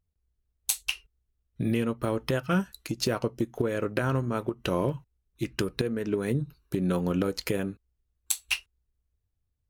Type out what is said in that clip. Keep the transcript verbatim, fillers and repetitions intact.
Nino pa oteka kicako pi kwero dano ma guto i tute me lweny pi nongo loc ken.